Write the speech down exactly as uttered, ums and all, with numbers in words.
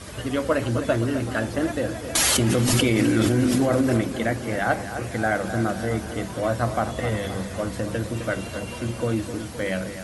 Yo, por ejemplo, también en el call center, siento que no es un lugar donde me quiera quedar, porque la verdad se me hace que toda esa parte de los call centers es súper tóxico y súper